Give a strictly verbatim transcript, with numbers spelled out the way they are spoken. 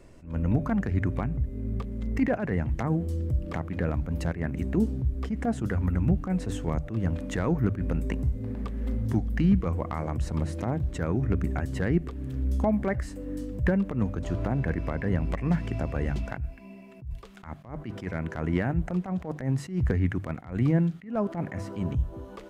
menemukan kehidupan? Tidak ada yang tahu, tapi dalam pencarian itu kita sudah menemukan sesuatu yang jauh lebih penting. Bukti bahwa alam semesta jauh lebih ajaib, kompleks, dan penuh kejutan daripada yang pernah kita bayangkan. Apa pikiran kalian tentang potensi kehidupan alien di lautan es ini?